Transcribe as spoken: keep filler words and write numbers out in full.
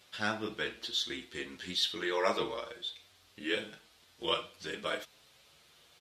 have a bed to sleep in, peacefully or otherwise. Yeah, what, they buy